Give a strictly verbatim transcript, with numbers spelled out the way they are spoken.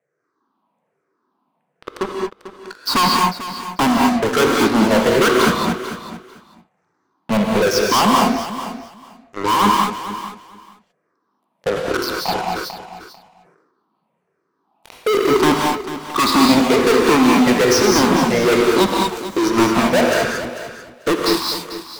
X